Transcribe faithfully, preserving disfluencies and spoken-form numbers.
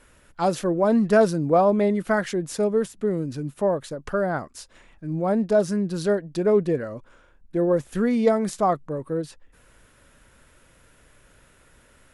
As for one dozen well-manufactured silver spoons and forks at per ounce, and one dozen dessert ditto-ditto, there were three young stockbrokers